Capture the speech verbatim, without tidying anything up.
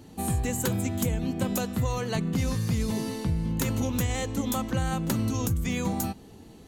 T'es sorti qu'aime, t'as pas de folle, la gueule, t'es promets tout ma plan pour toute vie.